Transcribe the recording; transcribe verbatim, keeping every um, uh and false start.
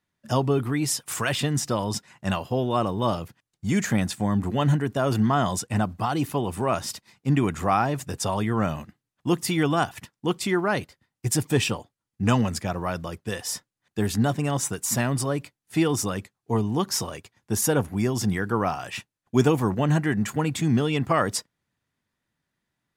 elbow grease, fresh installs, and a whole lot of love, you transformed one hundred thousand miles and a body full of rust into a drive that's all your own. Look to your left. Look to your right. It's official. No one's got a ride like this. There's nothing else that sounds like, feels like, or looks like the set of wheels in your garage. With over one hundred twenty-two million parts,